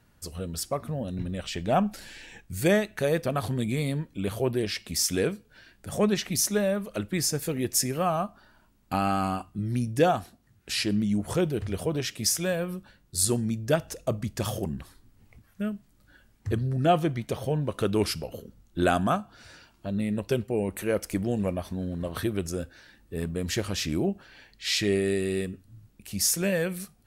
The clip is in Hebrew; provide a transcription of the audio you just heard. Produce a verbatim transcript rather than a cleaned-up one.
זוכרים, הספקנו, אני מניח שגם. וכעת אנחנו מגיעים לחודש כסלו, וחודש כסלו, על פי ספר יצירה, המידה שמיוחדת לחודש כסלו, זו מידת הביטחון. אמונה וביטחון בקדוש ברוך הוא. למה? אני נותן פה קריאת כיוון, ואנחנו נרחיב את זה בהמשך השיעור, שכסלו